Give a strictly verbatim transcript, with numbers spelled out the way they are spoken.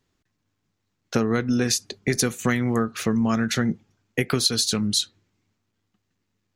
The Red List is a framework for monitoring ecosystems.